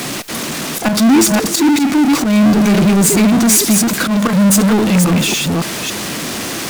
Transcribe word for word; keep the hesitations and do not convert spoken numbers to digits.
At least two people claimed that he was able to speak comprehensible English.